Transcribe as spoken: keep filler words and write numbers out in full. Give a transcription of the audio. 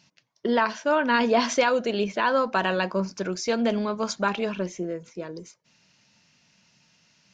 La zona ya se ha utilizado para la construcción de nuevos barrios residenciales.